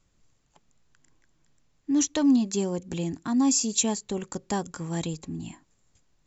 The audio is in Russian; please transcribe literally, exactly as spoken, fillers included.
ну что мне делать блин она сейчас только так говорит мне